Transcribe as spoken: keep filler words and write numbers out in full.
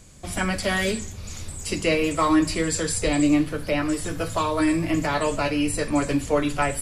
Cemetery. Today, volunteers are standing in for families of the fallen and battle buddies at more than forty-five